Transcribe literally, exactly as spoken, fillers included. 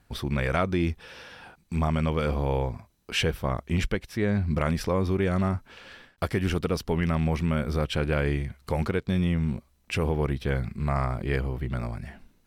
súdnej rady, máme nového šéfa inšpekcie Branislava Zuriana a keď už ho teda spomínam, môžeme začať aj konkrétnením, čo hovoríte na jeho vymenovanie.